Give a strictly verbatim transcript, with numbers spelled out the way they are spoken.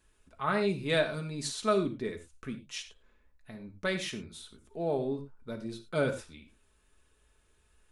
I hear only slow death preached, and patience with all that is earthly.